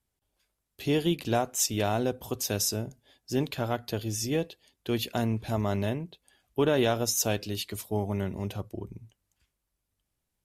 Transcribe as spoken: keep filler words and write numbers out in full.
Periglaziale Prozesse sind charakterisiert durch einen permanent oder jahreszeitlich gefrorenen Unterboden.